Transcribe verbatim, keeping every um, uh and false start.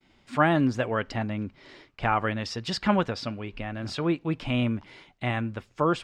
friends that were attending Calvary, and they said, just come with us some weekend. And so we, we came, and the first